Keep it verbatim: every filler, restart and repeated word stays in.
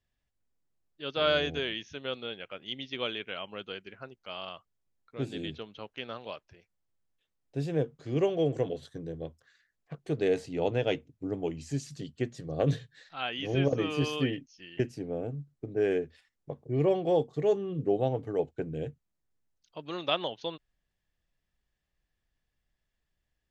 오, 여자애들 있으면은 약간 이미지 관리를 아무래도 애들이 하니까 그런 일이 그지. 좀 적기는 한 것 같아. 대신에 그런 건 그럼 어떻게 돼? 막 학교 내에서 연애가 있- 물론 뭐 있을 수도 있겠지만 아, 있을 누군가는 있을 수도 수 있지. 있겠지만 근데 막 그런 거 그런 로망은 별로 없겠네. 아, 물론 나는 없었,